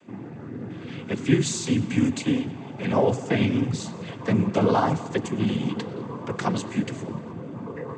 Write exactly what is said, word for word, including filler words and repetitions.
If you see beauty in all things, then the life that you lead becomes beautiful.